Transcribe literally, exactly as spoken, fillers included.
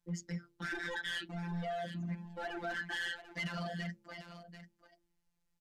Pero después, pero después.